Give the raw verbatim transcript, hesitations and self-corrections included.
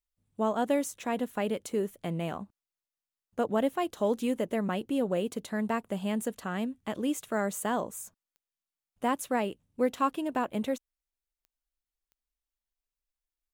while others try to fight it tooth and nail. But what if I told you that there might be a way to turn back the hands of time, at least for ourselves? That's right, we're talking about inter-